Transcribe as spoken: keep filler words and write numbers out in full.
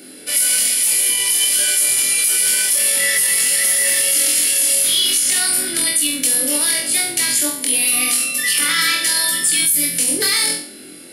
一声落尽的我睁大双眼，茶楼酒肆布满。